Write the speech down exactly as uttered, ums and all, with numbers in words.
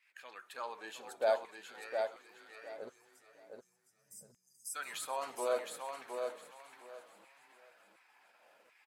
Color television's back. Television's back. And, and it's on your songbook. Songbook.